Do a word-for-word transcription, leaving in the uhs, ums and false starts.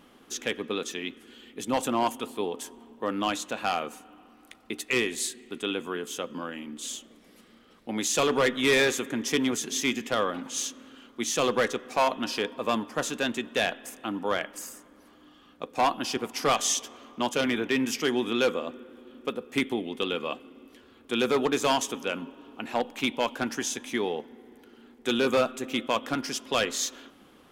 This capability is not an afterthought or a nice-to-have. It is the delivery of submarines. When we celebrate years of continuous at-sea deterrence, we celebrate a partnership of unprecedented depth and breadth, a partnership of trust, not only that industry will deliver, but that people will deliver, deliver what is asked of them and help keep our country secure, deliver to keep our country's place